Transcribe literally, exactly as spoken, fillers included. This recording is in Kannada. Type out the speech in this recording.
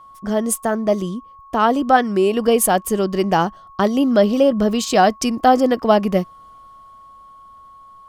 ಅಫ್ಘಾನಿಸ್ತಾನ್ದಲ್ಲಿ ತಾಲಿಬಾನ್ ಮೇಲುಗೈ ಸಾಧ್ಸಿರೋದ್ರಿಂದ ಅಲ್ಲಿನ್ ಮಹಿಳೇರ್ ಭವಿಷ್ಯ ಚಿಂತಾಜನಕ್ವಾಗಿದೆ.